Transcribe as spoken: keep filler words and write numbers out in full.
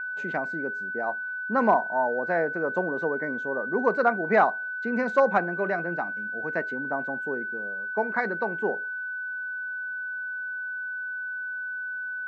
续强是一个指标。那么哦，我在这个中午的时候我也跟你说了，如果这档股票今天收盘能够亮灯涨停，我会在节目当中做一个公开的动作。